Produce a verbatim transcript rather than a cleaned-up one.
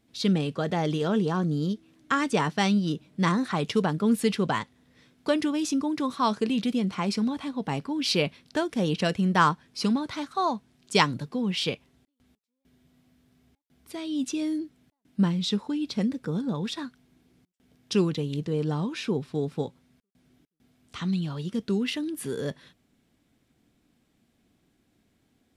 是美国的里欧里奥尼，阿甲翻译，南海出版公司出版。关注微信公众号和荔枝电台熊猫太后摆故事，都可以收听到熊猫太后讲的故事。在一间满是灰尘的阁楼上，住着一对老鼠夫妇。他们有一个独生子，